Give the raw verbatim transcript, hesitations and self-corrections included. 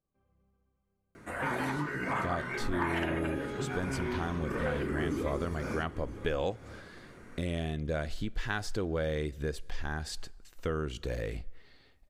Got to spend some time with my grandfather, my grandpa Bill, and uh, he passed away this past Thursday.